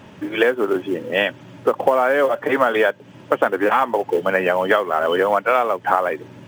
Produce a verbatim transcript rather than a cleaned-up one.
ဒီလဲဆိုလို့ရှိရင်သူခေါ်လာတဲ့ကခိမလေးကပတ်စံတပြားမဟုတ်ကုန်မနဲ့ရန်ကုန်ရောက်လာတယ်ရန်ကုန်တက်လာလောက်ထားလိုက်တယ်